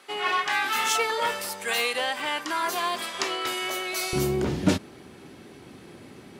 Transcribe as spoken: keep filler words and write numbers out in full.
She looked straight ahead, not at me.